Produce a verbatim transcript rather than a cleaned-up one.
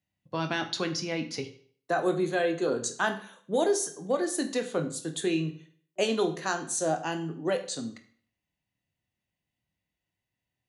by about twenty eighty. That would be very good. And what is what is the difference between anal cancer and rectum?